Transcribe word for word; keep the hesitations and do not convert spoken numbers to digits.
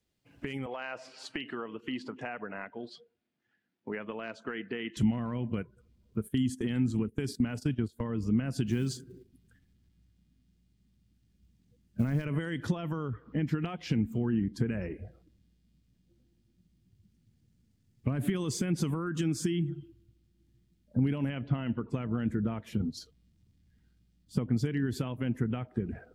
Being the last speaker of the Feast of Tabernacles, we have the last great day tomorrow, but the feast ends with this message as far as the messages. And I had a very clever introduction for you today. But I feel a sense of urgency, and we don't have time for clever introductions. So consider yourself introducted